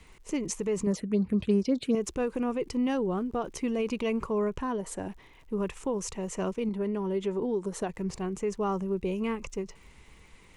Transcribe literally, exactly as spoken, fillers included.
Since the business had been completed, she had spoken of it to no one but to Lady Glencora Palliser, who had forced herself into a knowledge of all the circumstances while they were being acted.